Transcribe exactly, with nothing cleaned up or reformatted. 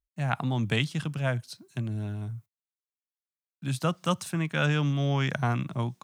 ja, allemaal een beetje gebruikt. En, uh, dus dat, dat vind ik wel heel mooi aan ook